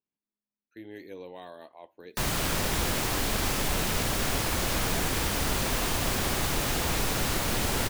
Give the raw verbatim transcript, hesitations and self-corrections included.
Premier Illawarra operates.